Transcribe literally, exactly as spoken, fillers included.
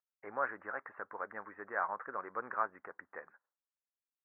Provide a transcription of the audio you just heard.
Et moi je dirais que ça pourrait bien vous aider à rentrer dans les bonnes grâces du capitaine.